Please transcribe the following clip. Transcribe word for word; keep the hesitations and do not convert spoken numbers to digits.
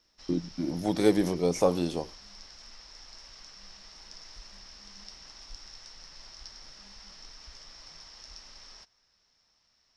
voudrait vivre sa vie, genre.